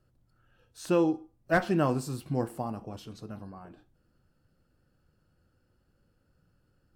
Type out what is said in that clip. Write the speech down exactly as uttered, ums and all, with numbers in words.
So, actually, no, this is more fauna question, so never mind.